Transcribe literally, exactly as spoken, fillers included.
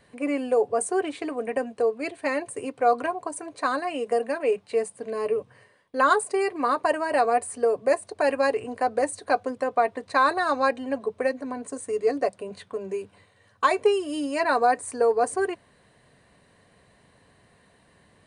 గిరిల్లో వసు రిషులు ఉండడంతో వీరి ఫ్యాన్స్ ఈ ప్రోగ్రాం కోసం చాలా ఈగర్గా వెయిట్ చేస్తున్నారు. లాస్ట్ ఇయర్ మా పరివార్ అవార్డ్స్లో బెస్ట్ పరివార్ ఇంకా బెస్ట్ కపుల్తో పాటు చాలా అవార్డులను గుప్పెడంత మనసు సీరియల్ దక్కించుకుంది. అయితే ఈ ఇయర్ అవార్డ్స్లో వసు